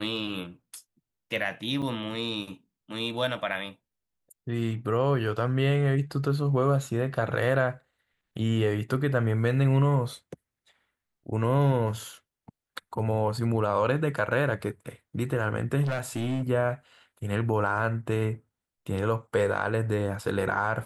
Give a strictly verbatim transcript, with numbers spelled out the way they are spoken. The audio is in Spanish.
muy creativo, muy, muy bueno para mí. Sí, bro, yo también he visto todos esos juegos así de carrera y he visto que también venden unos, unos como simuladores de carrera, que te- literalmente es la silla, tiene el volante, tiene los pedales de acelerar,